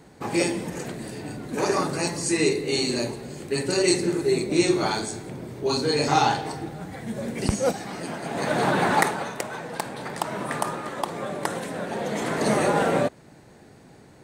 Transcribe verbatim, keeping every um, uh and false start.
Okay? What I'm trying to say is that the toilet people they gave us was very hard.